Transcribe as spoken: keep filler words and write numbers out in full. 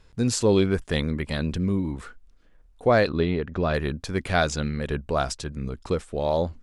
Then slowly the thing began to move. Quietly it glided to the chasm it had blasted in the cliff wall,